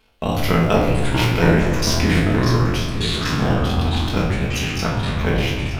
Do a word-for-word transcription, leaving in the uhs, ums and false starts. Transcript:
After an evolutionary period, the skin resort is commanded to determine its exact location.